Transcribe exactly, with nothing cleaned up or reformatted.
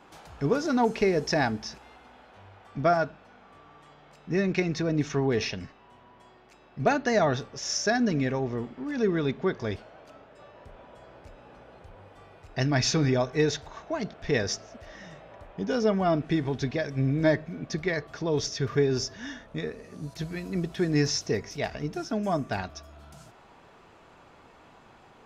It was an okay attempt, but didn't come to any fruition. But they are sending it over really, really quickly. And my Sundial is quite pissed. He doesn't want people to get neck to get close to his, to in between his sticks. Yeah, he doesn't want that.